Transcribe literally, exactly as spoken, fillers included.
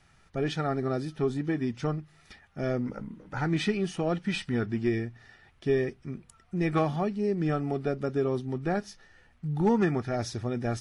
برای شنوندگان عزیز توضیح بدید، چون همیشه این سوال پیش میاد دیگه که نگاه‌های میان مدت و دراز مدت گم متاسفانه دست